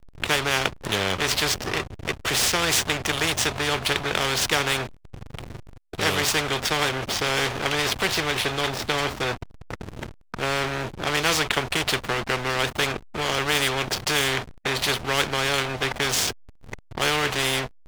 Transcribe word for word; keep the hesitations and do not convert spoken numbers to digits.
came out. Yeah. It's just, it, it precisely deleted the object that I was scanning yeah. every single time. So, I mean, it's pretty much a non-starter. Um, I mean, as a computer programmer, I think what I really want to do is just write my own, because I already